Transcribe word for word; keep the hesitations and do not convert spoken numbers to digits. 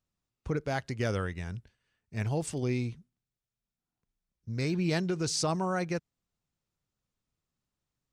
put it back together again, and hopefully maybe end of the summer I get